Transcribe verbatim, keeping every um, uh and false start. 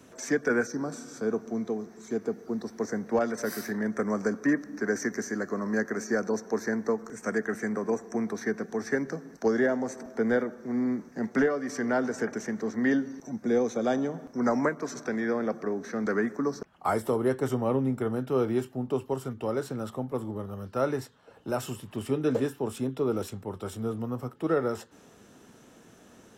Siete décimas, cero punto siete puntos porcentuales al crecimiento anual del P I B. Quiere decir que si la economía crecía dos por ciento, estaría creciendo dos punto siete por ciento. Podríamos tener un empleo adicional de setecientos mil empleos al año, un aumento sostenido en la producción de vehículos. A esto habría que sumar un incremento de diez puntos porcentuales en las compras gubernamentales, la sustitución del diez por ciento de las importaciones manufactureras